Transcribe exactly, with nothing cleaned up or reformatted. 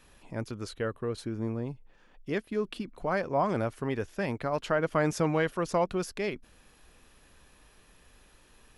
answered the Scarecrow soothingly. "If you'll keep quiet long enough for me to think, I'll try to find some way for us all to escape."